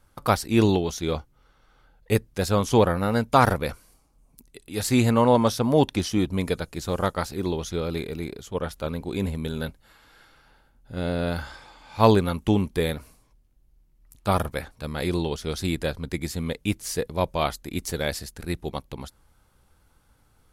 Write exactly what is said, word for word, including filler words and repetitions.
rakas illuusio, että se on suoranainen tarve. Ja siihen on olemassa muutkin syyt, minkä takia se on rakas illuusio, eli, eli suorastaan niin kuin inhimillinen ö, hallinnan tunteen tarve, tämä illuusio siitä, että me tekisimme itse vapaasti, itsenäisesti, riippumattomasti.